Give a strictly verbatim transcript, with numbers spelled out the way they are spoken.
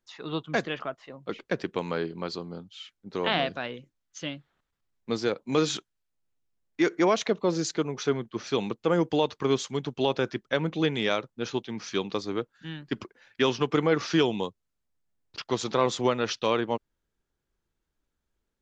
Os últimos é, três, quatro filmes. É tipo a meio, mais ou menos. Entrou é, meio. Pai, sim. Mas é, mas eu, eu acho que é por causa disso que eu não gostei muito do filme. Também o plot perdeu-se muito. O plot é tipo, é muito linear neste último filme, estás a ver? Hum. Tipo, eles no primeiro filme concentraram-se bem na história e